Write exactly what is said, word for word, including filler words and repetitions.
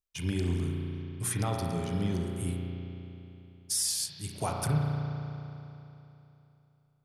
dois mil, no final de dois mil e quatro,